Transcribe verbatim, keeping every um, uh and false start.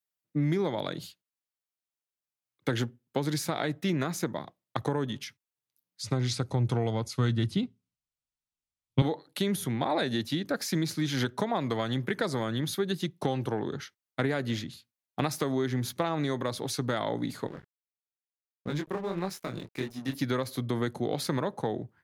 milovala ich. Takže pozri sa aj ty na seba, ako rodič. Snažíš sa kontrolovať svoje deti? Lebo kým sú malé deti, tak si myslíš, že komandovaním, prikazovaním svoje deti kontroluješ a riadiš ich a nastavuješ im správny obraz o sebe a o výchove. Lenže problém nastane, keď deti dorastú do veku osem rokov